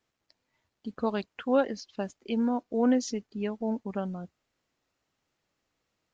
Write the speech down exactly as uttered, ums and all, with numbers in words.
Die Korrektur ist fast immer ohne Sedierung oder Narkose.